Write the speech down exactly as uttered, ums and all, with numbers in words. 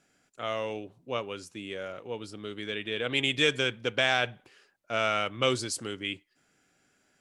Oh, what was the uh, what was the movie that he did? I mean, he did the the bad uh, Moses movie.